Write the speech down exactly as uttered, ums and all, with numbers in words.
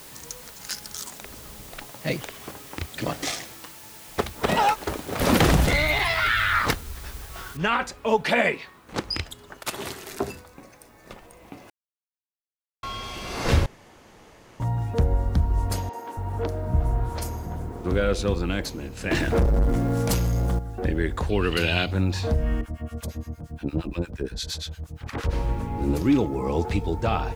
Hey, come on. Not okay. We got ourselves an X-Men fan. Maybe a quarter of it happened, and not like this. In the real world, people die.